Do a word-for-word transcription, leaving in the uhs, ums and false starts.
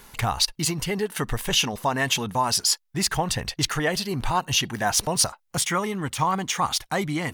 Cast is intended for professional financial advisors. This content is created in partnership with our sponsor, Australian Retirement Trust, A B N,